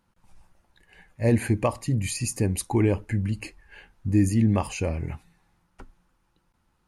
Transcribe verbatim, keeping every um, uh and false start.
Elle fait partie du système scolaire public des îles Marshall.